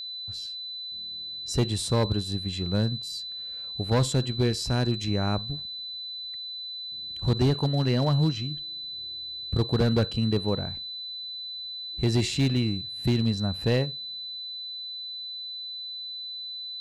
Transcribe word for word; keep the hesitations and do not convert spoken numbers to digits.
Sede sóbrios e vigilantes, o vosso adversário, o diabo, rodeia como um leão a rugir, procurando a quem devorar. Resisti-lhe firmes na fé,